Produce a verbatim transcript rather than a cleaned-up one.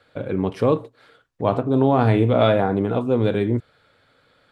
الماتشات. واعتقد ان هو هيبقى يعني من افضل المدربين